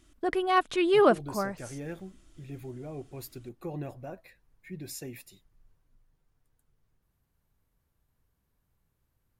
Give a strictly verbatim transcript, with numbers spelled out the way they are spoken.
Looking after you, of course. Au cours de sa carrière, il évolua au poste de cornerback, puis de safety.